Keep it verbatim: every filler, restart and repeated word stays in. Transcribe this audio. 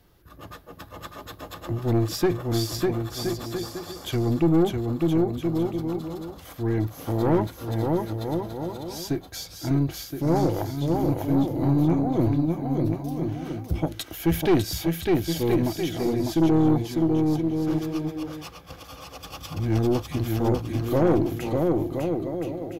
Six, six, six, six, two and double, two and double, double, three and four, four, four, six and four. Hot fifties, fifties. So matching symbol, symbol. We are looking for gold, gold, gold.